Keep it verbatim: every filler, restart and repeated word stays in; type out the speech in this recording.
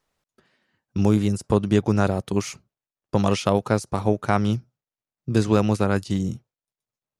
"Mój więc podbiegł na ratusz, po marszałka z pachołkami, by złemu zaradzili."